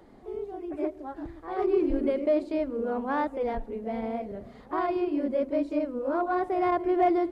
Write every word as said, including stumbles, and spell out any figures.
Aïe, you, dépêchez-vous, embrassez la plus belle. Aïe, you, dépêchez-vous, embrassez la plus belle de